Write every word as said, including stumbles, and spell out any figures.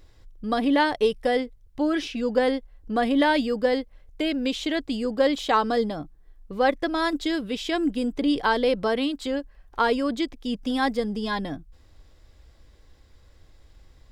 महिला एकल, पुरश युगल, महिला युगल ते मिश्रत युगल शामल न, वर्तमान च विशम गिनतरी आह्‌ले ब'रें च आयोजित कीतियां जंदियां न।